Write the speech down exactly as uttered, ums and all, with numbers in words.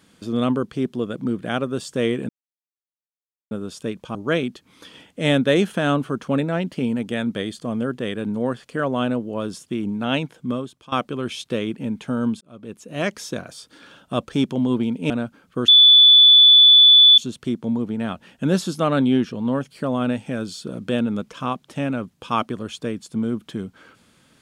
the number of people that moved out of the state and the state rate. And they found for twenty nineteen, again, based on their data, North Carolina was the ninth most popular state in terms of its excess of people moving in versus people moving out. And this is not unusual. North Carolina has been in the top ten of popular states to move to